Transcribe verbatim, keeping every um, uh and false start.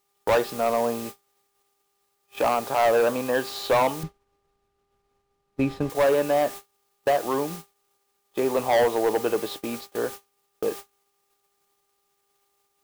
Bryson Nunnally, Sean Tyler. I mean, there's some decent play in that that room. Jalen Hall is a little bit of a speedster, but